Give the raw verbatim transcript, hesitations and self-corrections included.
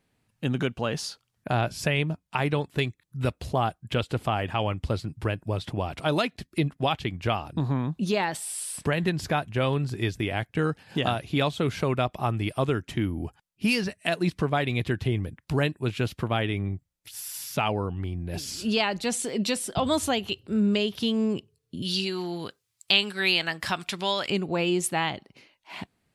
in The Good Place. Uh, same. I don't think the plot justified how unpleasant Brent was to watch. I liked in watching John. Mm-hmm. Yes. Brandon Scott Jones is the actor. Yeah. Uh, he also showed up on the other two. He is at least providing entertainment. Brent was just providing sour meanness. Yeah, just just almost like making you angry and uncomfortable in ways that